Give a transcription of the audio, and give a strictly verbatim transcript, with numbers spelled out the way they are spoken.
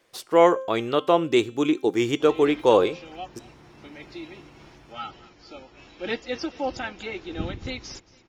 ৰাষ্ট্ৰৰ অন্যতম দেশ বুলি অভিহিত কৰি কয় But it's, it's a full-time gig, you know, it takes